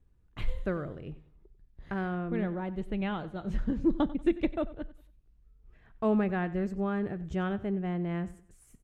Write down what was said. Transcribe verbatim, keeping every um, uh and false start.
thoroughly. Um, We're going to ride this thing out as long as, as long as it goes. Oh, my God. There's one of Jonathan Van Ness